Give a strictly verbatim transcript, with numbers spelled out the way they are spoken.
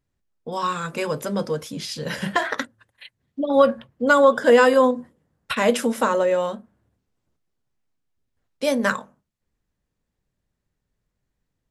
哇，给我这么多提示，那我那我可要用排除法了哟。电脑、